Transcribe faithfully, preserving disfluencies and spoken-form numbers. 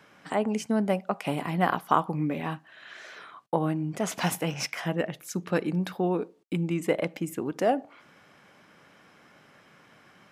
eigentlich nur und denkt, okay, eine Erfahrung mehr. Und das passt eigentlich gerade als super Intro in diese Episode.